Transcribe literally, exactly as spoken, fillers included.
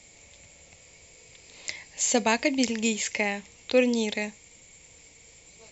собака бельгийская турниры